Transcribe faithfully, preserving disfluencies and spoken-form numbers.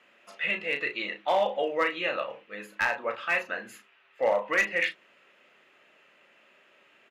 painted in all over yellow with advertisements for British